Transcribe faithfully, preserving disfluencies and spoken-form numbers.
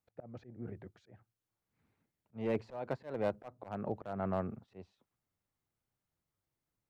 tämmöisiin yrityksiin. Niin eikö se ole aika selviä, että pakkohan Ukrainan on siis